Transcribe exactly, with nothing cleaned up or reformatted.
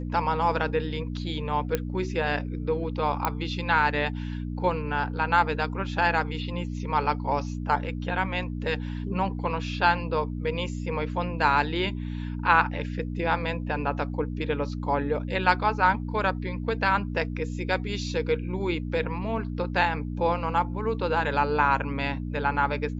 questa manovra dell'inchino, per cui si è dovuto avvicinare con la nave da crociera vicinissimo alla costa e chiaramente, non conoscendo benissimo i fondali, ha effettivamente andato a colpire lo scoglio. E la cosa ancora più inquietante è che si capisce che lui per molto tempo non ha voluto dare l'allarme della nave che